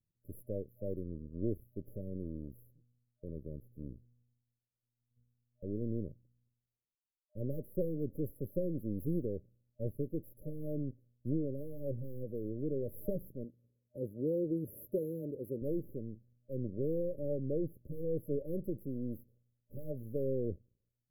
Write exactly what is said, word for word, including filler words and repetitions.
to start fighting with the Chinese and against you. I really mean it. I'm not saying it just for funsies either. I think it's time you and I have a little assessment of where we stand as a nation and where our most powerful entities have their